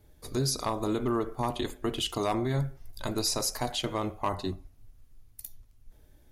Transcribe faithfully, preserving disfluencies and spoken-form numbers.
These are the Liberal Party of British Columbia and the Saskatchewan Party.